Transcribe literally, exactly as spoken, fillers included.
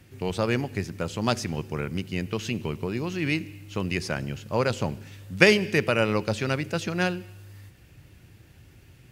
Todos sabemos que el plazo máximo por el mil quinientos cinco del Código Civil son diez años. Ahora son veinte para la locación habitacional,